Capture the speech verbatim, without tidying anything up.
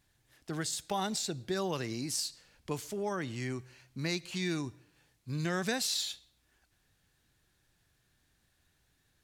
The responsibilities before you make you nervous,